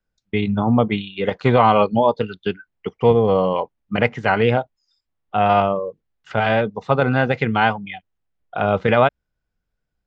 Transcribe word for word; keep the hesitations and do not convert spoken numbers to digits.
بان هم بيركزوا على النقط اللي الدكتور آه، مركز عليها. آه، فبفضل ان انا اذاكر معاهم يعني. آه، في الاوقات